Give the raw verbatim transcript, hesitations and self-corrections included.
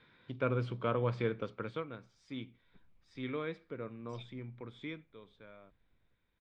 quitar de su cargo a ciertas personas. Sí, sí lo es, pero no cien por ciento. O sea,